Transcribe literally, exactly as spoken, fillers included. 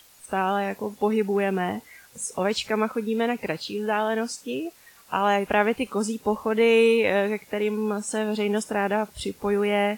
stále jako pohybujeme. S ovečkama chodíme na kratší vzdálenosti, ale právě ty kozí pochody, ke kterým se veřejnost ráda připojuje,